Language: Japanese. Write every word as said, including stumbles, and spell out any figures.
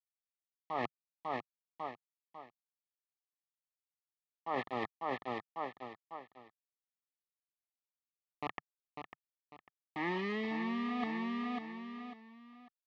はいはいはいはいはいはいはいはいはいはいはいはい。うーん。